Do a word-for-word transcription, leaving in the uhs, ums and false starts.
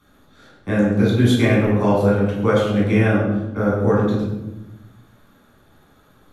And this new scandal calls that into question again, uh, according to the